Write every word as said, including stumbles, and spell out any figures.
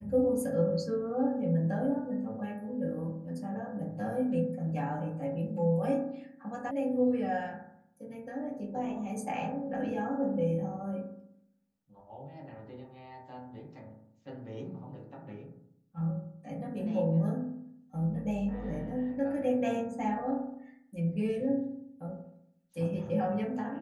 Cứ mua sữa hồi xưa á, thì mình tới đó mình tham quan cũng được, rồi sau đó mình tới biển Cần Giờ thì tại biển buồn ấy, không có tắm đen thui à, cho nên tới đó chỉ có ăn hải sản đổi gió rồi về thôi. Ngộ ha, lần đầu tiên em nghe tên biển Cần tên biển mà không được tắm biển. Ừ, tại nó Nó biển đen bùn hả? á. Ừ, nó đen với lại nó À nó cứ đen đen sao á, nhìn ghê lắm. Ừ, chị thì chị không dám tắm.